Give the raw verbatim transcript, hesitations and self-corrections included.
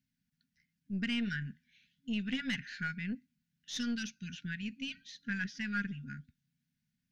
Bremen i Bremerhaven són dos ports marítims a la seva riba.